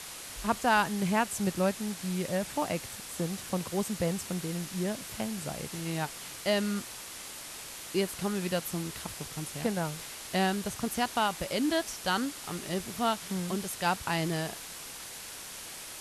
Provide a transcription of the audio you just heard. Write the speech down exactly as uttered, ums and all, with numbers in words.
habe da ein Herz mit Leuten, die äh, Voract sind von großen Bands, von denen ihr Fan seid. Ja. Ähm, jetzt kommen wir wieder zum Kraftklub-Konzert. Genau. Ähm, das Konzert war beendet dann am Elbufer mhm. und es gab eine